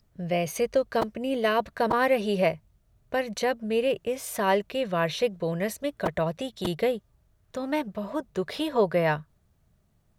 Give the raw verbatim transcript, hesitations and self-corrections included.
वैसे तो कंपनी लाभ कमा रही है, पर जब मेरे इस साल के वार्षिक बोनस में कटौती की गई, तो मैं बहुत दुखी हो गया।